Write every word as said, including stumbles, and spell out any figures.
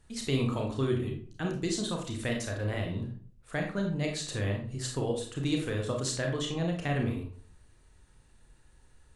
Peace being concluded, and the business of defence at an end, Franklin next turned his thoughts to the affairs of establishing an academy.